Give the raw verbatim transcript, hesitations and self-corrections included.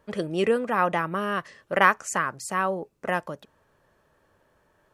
ถึงมีเรื่องราวดราม่ารักสามเศร้าปรากฏ